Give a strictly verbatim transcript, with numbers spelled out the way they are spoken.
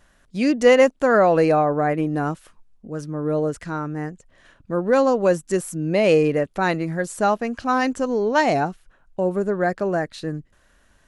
"You did it thoroughly, all right enough," was Marilla's comment. Marilla was dismayed at finding herself inclined to laugh over the recollection.